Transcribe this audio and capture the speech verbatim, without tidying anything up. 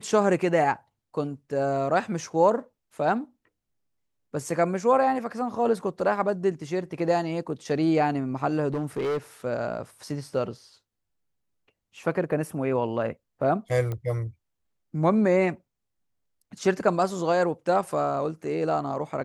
شهر كده يعني كنت آه، رايح مشوار فاهم. بس كان مشوار يعني فكسان خالص. كنت رايح ابدل تيشيرت كده يعني ايه كنت شاريه يعني من محل هدوم في ايه في آه، في سيتي ستارز. مش فاكر كان اسمه ايه والله فاهم. حلو كمل. المهم ايه التيشيرت كان مقاسه صغير وبتاع فقلت ايه لا انا هروح